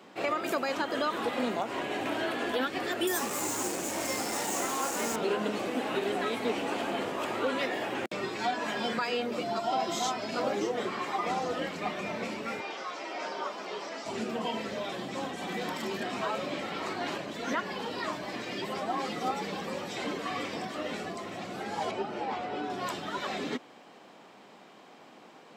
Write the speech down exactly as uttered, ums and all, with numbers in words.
Oke, Mami cobain satu dong. Itu nih, Mas. Ya makanya Kak bilang. Direndam itu, direndam itu. Punya. Cobain octopus. Enak.